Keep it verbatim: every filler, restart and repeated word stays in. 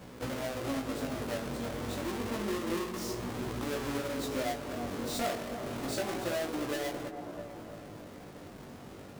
one percent of that. So even the leads, we have the extract on the site. If someone tells me that